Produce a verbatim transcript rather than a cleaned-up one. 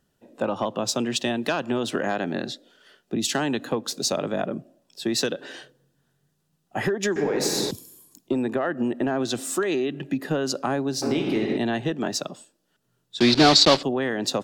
that'll help us understand. God knows where Adam is, but he's trying to coax this out of Adam. So he said, I heard your voice in the garden, and I was afraid because I was naked and I hid myself. So he's now self-aware and self